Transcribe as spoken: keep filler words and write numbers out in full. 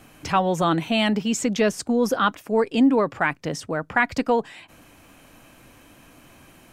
Towels on hand, he suggests schools opt for indoor practice where practical